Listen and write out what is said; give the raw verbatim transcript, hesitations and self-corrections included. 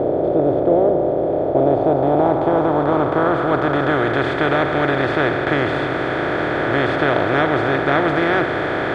to the storm, when they said, do you not care that we're going to perish? What did he do? He just stood up. What did he say? Peace. Be still. And that was the, that was the answer.